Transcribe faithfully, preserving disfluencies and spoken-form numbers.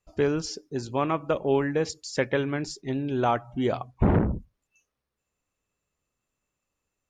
Ventspils is one of the oldest settlements in Latvia.